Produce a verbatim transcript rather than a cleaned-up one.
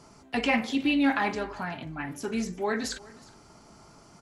Again, keeping your ideal client in mind. So these board descriptions